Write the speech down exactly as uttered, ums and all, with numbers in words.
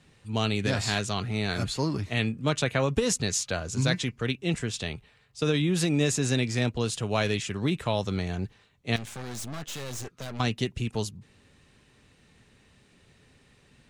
money that yes, it has on hand. Absolutely. And much like how a business does. It's mm-hmm. actually pretty interesting. So they're using this as an example as to why they should recall the man. And for as much as that might get people's